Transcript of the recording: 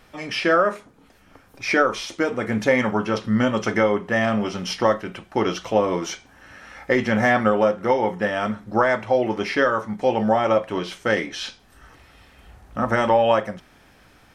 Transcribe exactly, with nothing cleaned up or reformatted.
Sheriff. The sheriff spit in the container where just minutes ago Dan was instructed to put his clothes. Agent Hamner let go of Dan, grabbed hold of the sheriff, and pulled him right up to his face. I've had all I can